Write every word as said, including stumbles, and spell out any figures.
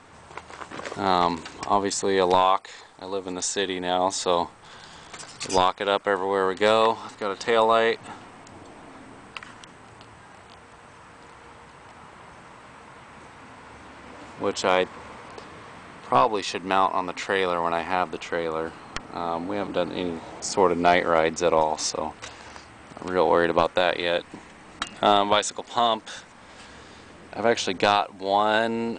Um, obviously a lock. I live in the city now, so lock it up everywhere we go. I've got a tail light. Which I probably should mount on the trailer when I have the trailer. Um, we haven't done any sort of night rides at all, so I'm real worried about that yet. Um, bicycle pump. I've actually got one